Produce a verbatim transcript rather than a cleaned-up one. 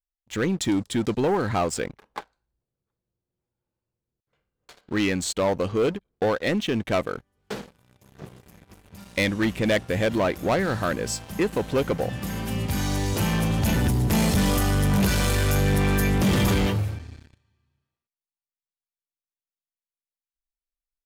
Drain tube to the blower housing. Reinstall the hood or engine cover. And reconnect the headlight wire harness if applicable.